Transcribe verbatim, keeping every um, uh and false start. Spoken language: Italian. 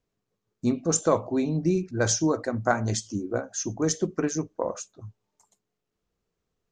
Impostò quindi la sua campagna estiva su questo presupposto.